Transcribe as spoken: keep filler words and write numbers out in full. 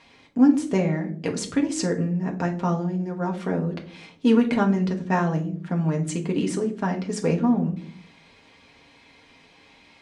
Once there, it was pretty certain that by following the rough road he would come into the valley, from whence he could easily find his way home.